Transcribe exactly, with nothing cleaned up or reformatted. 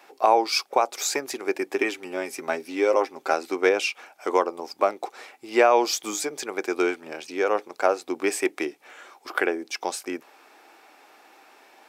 aos quatrocentos e noventa e três milhões e meio de euros no caso do B E S, agora novo banco, e aos duzentos e noventa e dois milhões de euros no caso do B C P. Os créditos concedidos